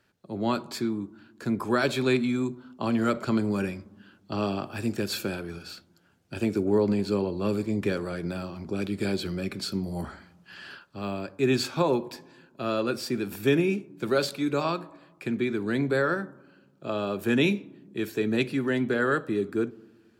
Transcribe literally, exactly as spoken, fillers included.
I want to congratulate you on your upcoming wedding. Uh, I think that's fabulous. I think the world needs all the love it can get right now. I'm glad you guys are making some more. Uh, it is hoped, uh, let's see, that Vinny, the rescue dog, can be the ring bearer. Uh, Vinny, if they make you ring bearer, be a good